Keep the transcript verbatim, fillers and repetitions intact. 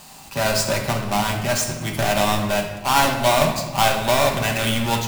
cast that come to mind, guests that we've had on that I loved, I love, and I know you will